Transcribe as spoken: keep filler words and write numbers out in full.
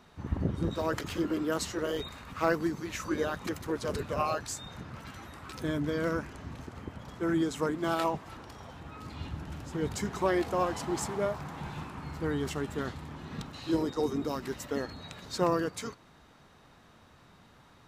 The dog that came in yesterday, highly leash reactive towards other dogs. And there, there he is right now. So we have two client dogs, can we see that? There he is right there. The only golden dog that's there. So I got two